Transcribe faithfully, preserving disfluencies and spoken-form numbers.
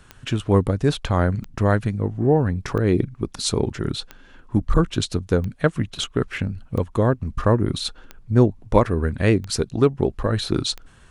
which were by this time driving a roaring trade with the soldiers, who purchased of them every description of garden produce, milk, butter, and eggs at liberal prices,